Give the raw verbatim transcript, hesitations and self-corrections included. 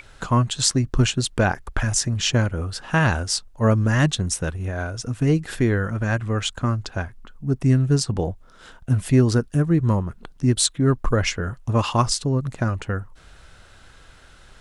consciously pushes back passing shadows has, or imagines that he has, a vague fear of adverse contact with the invisible, and feels at every moment the obscure pressure of a hostile encounter